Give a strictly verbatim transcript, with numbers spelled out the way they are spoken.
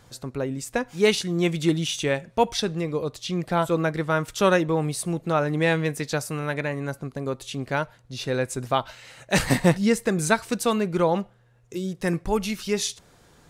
tą playlistę. Jeśli nie widzieliście poprzedniego odcinka, co nagrywałem wczoraj, było mi smutno, ale nie miałem więcej czasu na nagranie następnego odcinka. Dzisiaj lecę dwa. Jestem zachwycony grą i ten podziw jest